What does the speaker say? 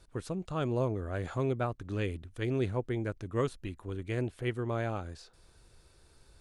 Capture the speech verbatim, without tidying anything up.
For some time longer I hung about the glade, vainly hoping that the grosbeak would again favor my eyes.